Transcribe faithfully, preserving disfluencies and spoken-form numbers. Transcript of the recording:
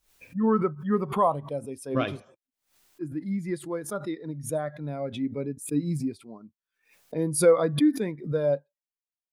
you're the you're the product, as they say, right. which is, is the easiest way. It's not the, an exact analogy, but it's the easiest one. And so I do think that